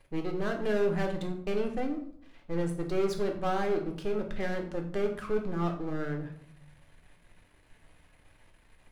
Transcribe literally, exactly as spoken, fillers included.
They did not know how to do anything, and as the days went by, it became apparent that they could not learn.